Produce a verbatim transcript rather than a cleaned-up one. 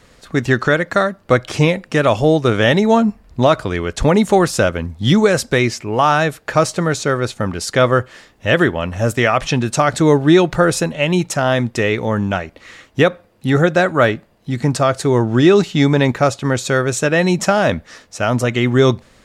with your credit card, but can't get a hold of anyone? Luckily, with twenty-four seven U S-based live customer service from Discover, everyone has the option to talk to a real person anytime, day or night. Yep, you heard that right. You can talk to a real human in customer service at any time. Sounds like a real